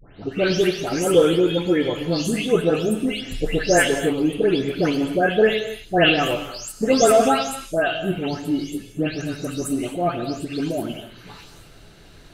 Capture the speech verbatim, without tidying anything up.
Possiamo interessare. Allora, vi dico un po' di cose. Sono due due punti, perché perdo sono di tre, quindi cerchiamo di non perdere. Poi la prima cosa. Seconda cosa, eh, diciamo questi sempre senza bottina, qua sono tutti demmoni.